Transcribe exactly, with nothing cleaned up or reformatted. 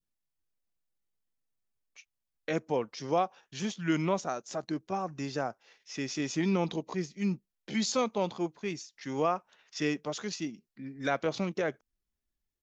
Apple, tu vois, juste le nom, ça, ça te parle déjà. C'est, c'est, c'est une entreprise, une puissante entreprise, tu vois. C'est parce que c'est la personne qui a